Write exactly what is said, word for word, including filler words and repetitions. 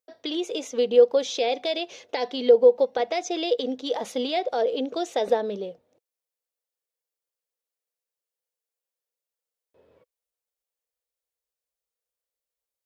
Please इस video को share करें ताकि लोगों को पता चले इनकी असलियत और इनको सज़ा मिले।